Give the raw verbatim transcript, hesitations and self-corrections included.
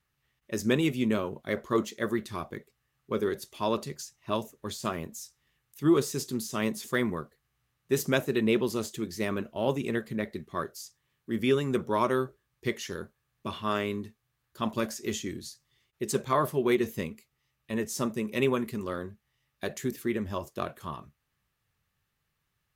As many of you know, I approach every topic, whether it's politics, health, or science, through a systems science framework. This method enables us to examine all the interconnected parts, revealing the broader picture behind complex issues. It's a powerful way to think, and it's something anyone can learn at truth freedom health dot com.